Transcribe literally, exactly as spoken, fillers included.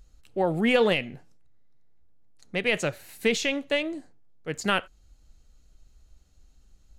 Or reel in. Maybe it's a fishing thing, but it's not.